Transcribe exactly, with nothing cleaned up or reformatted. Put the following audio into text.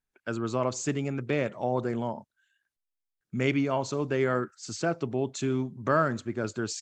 as a result of sitting in the bed all day long. Maybe also they are susceptible to burns because their